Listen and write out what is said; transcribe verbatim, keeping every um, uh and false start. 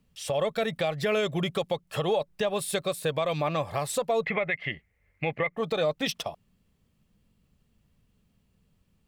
ସରକାରୀ କାର୍ଯ୍ୟାଳୟଗୁଡ଼ିକ ପକ୍ଷରୁ ଅତ୍ୟାବଶ୍ୟକ ସେବାର ମାନ ହ୍ରାସ ପାଉଥିବା ଦେଖି ମୁଁ ପ୍ରକୃତରେ ଅତିଷ୍ଠ।